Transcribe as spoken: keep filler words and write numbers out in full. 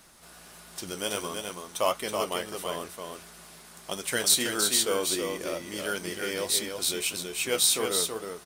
to the minimum, minimum. talk into talk the microphone. Into the microphone. On the transceiver, on the transceiver so the, uh, the meter uh, in the A L C position, position just sort of, sort of